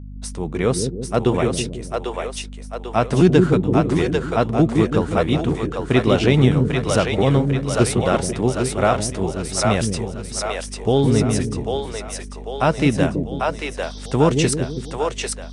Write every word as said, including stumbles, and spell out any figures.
грез, одуванчики, одуванчики, от выдоха к букве, от буквы к алфавиту, предложению, закону, государству, рабству, смерти. Полный цикл. От и до. В творческом.